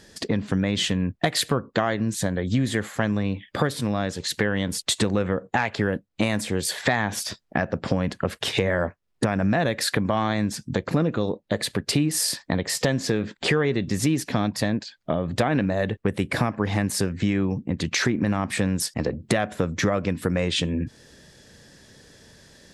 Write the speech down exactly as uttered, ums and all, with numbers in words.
information, expert guidance, and a user-friendly, personalized experience to deliver accurate answers fast at the point of care. Dynametics combines the clinical expertise and extensive curated disease content of Dynamed with the comprehensive view into treatment options and a depth of drug information.